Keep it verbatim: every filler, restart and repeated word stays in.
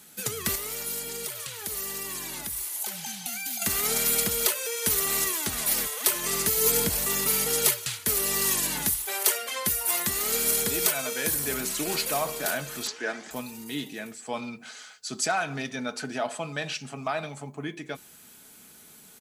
In der wir so stark beeinflusst werden von Medien, von sozialen Medien natürlich, auch von Menschen, von Meinungen, von Politikern.